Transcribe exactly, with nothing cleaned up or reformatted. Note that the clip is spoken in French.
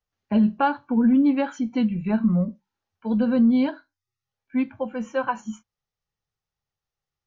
Elle part pour l'université du Vermont pour devenir puis professeur assistant.